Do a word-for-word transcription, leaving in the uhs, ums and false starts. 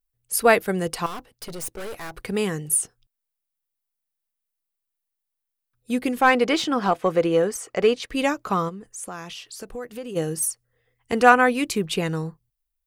Swipe from the top to display app commands. You can find additional helpful videos at h p dot com slash support videos and on our YouTube channel.